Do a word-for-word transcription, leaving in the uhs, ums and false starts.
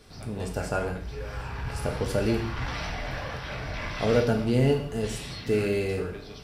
en esta saga que está por salir. Ahora también este